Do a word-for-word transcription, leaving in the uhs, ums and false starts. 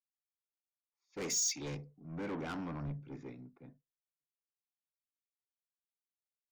Fessile, un vero gambo non è presente.